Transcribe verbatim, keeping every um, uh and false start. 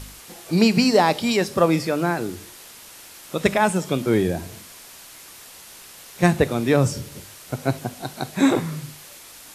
Mi vida aquí es provisional. No te cases con tu vida. Cásate con Dios.